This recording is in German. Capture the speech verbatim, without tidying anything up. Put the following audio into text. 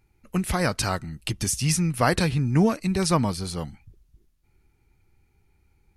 und Feiertagen gibt es diesen weiterhin nur in der Sommersaison.